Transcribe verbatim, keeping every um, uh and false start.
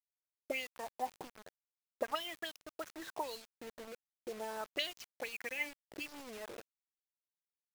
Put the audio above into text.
Это охота. Давай завтра после школы съездим на пять, поиграем в примеры.